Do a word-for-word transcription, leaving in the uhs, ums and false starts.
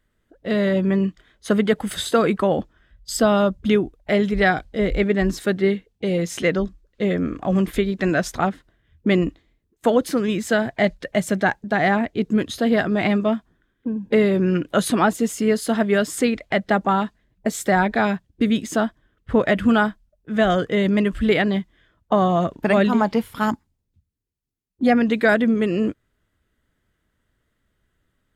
Øh, men så vidt jeg kunne forstå i går, så blev alle de der øh, evidence for det øh, slettet, øh, og hun fik ikke den der straf. Men fortiden viser, at altså, der, der er et mønster her med Amber. Mm. Øh, og som også jeg siger, så har vi også set, at der bare er stærkere beviser på, at hun har været øh, manipulerende. Og hvordan kommer det frem? Jamen, det gør det, men